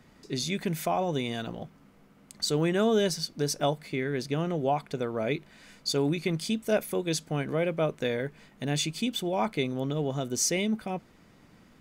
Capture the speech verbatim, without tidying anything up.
is you can follow the animal. So we know this, this elk here is going to walk to the right, so we can keep that focus point right about there, and as she keeps walking, we'll know we'll have the same comp